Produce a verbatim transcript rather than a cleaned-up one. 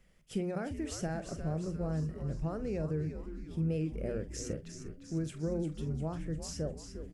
King Arthur sat upon the one, and upon the other he made Eric sit, who was robed in watered silk,